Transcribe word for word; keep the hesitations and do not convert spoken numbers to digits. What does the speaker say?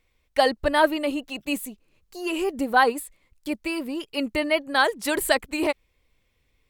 ਕਲਪਨਾ ਵੀ ਨਹੀਂ ਕੀਤੀ ਸੀ ਕੀ ਇਹ ਡਿਵਾਈਸ ਕਿਤੇ ਵੀ ਇੰਟਰਨੈਟ ਨਾਲ ਜੁੜ ਸਕਦੀ ਹੈ।